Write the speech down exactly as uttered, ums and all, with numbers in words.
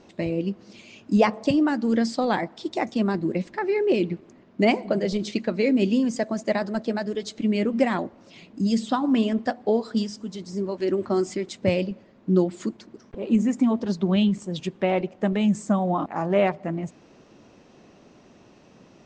pele. E a queimadura solar. O que é a queimadura? É ficar vermelho, né? Quando a gente fica vermelhinho, isso é considerado uma queimadura de primeiro grau. E isso aumenta o risco de desenvolver um câncer de pele no futuro. Existem outras doenças de pele que também são alerta, né?